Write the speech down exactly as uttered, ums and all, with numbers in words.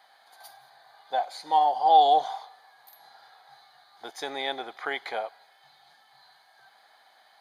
that small hole that's in the end of the pre-cup.